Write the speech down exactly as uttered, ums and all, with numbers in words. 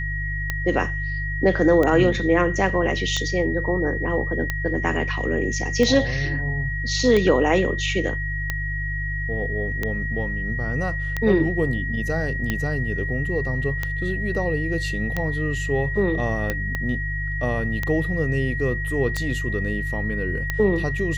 对吧？那可能我要用什么样的架构来去实现这功能，然后我可能跟他大概讨论一下，其实是有来有去的。我我我我明白。那那如果你你在你在你的工作当中，就是遇到了一个情况，就是说，嗯、呃，你呃你沟通的那一个做技术的那一方面的人，嗯、他就是